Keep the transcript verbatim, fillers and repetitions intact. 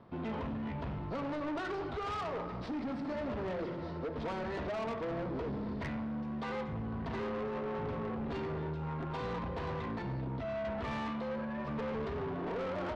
A little girl, she just gave me a twenty dollar bill.